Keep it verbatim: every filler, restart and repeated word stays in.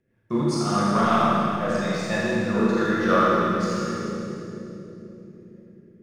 Boots on the ground has an extended military jargon history.